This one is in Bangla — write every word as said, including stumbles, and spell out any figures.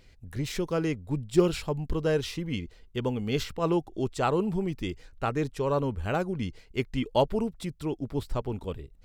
গ্রীষ্মকালে গুজ্জর সম্প্রদায়ের শিবির এবং মেষপালক ও চারণভূমিতে তাদের চরানো ভেড়াগুলি একটি অপরূপ চিত্র উপস্থাপন করে।